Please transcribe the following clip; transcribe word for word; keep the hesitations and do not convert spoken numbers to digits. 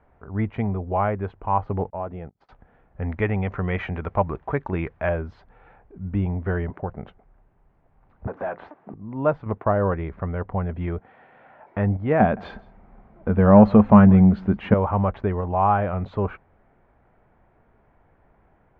reaching the widest possible audience and getting information to the public quickly as being very important. But that's less of a priority from their point of view. And yet, there are also findings that show how much they rely on social